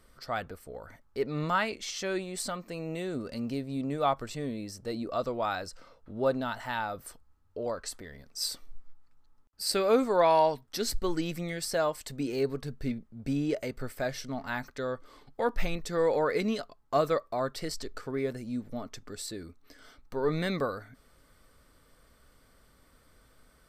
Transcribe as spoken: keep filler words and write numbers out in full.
tried before. It might show you something new and give you new opportunities that you otherwise would not have or experience. So overall, just believe in yourself to be able to be a professional actor or painter or any other artistic career that you want to pursue. But remember,